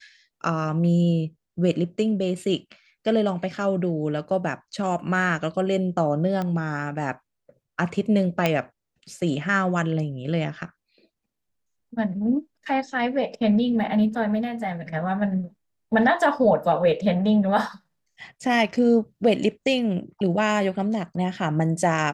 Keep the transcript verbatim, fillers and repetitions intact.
เอ่อมีเวทลิฟติ้งเบสิกก็เลยลองไปเข้าดูแล้วก็แบบชอบมากแล้วก็เล่นต่อเนื่องมาแบบอาทิตย์หนึ่งไปแบบสี่ห้าวันอะไรอย่างนี้เลยอะค่ะเหมือนคล้ายๆเวทเทรนนิ่งไหมอันนี้จอยไม่แน่ใจเหมือนกันว่ามันมันน่าจะโหดกว่าเวทเทรนนิ่งหรือเปล่าใช่คือเวทลิฟติ้งหรือว่ายกน้ำหนักเนี่ยค่ะมันจะ